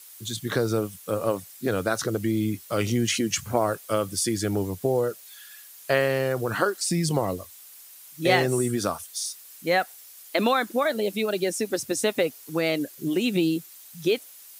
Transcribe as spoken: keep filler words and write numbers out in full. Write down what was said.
just because of, of you know, that's going to be a huge, huge part of the season moving forward. And when Hurt sees Marlo yes. in Levy's office. Yep. And more importantly, if you want to get super specific, when Levy gets